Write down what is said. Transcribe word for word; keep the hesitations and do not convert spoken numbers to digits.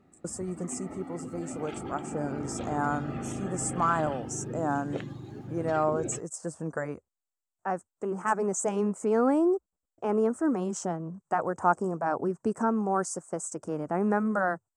So you can see people's facial expressions and see the smiles, and you know, it's it's just been great. I've been having the same feeling, and the information that we're talking about, we've become more sophisticated. I remember